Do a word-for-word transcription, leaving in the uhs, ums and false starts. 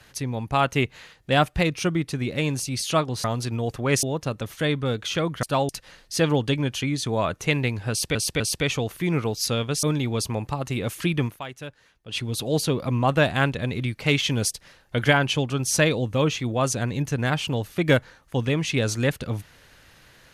Mompati. They have paid tribute to the A N C struggle grounds in Northwest at the Vryburg Showground. Several dignitaries who are attending her spe- spe- special funeral service. Only was Mompati a freedom fighter, but she was also a mother and an educationist. Her grandchildren say although she was an international figure, for them she has left a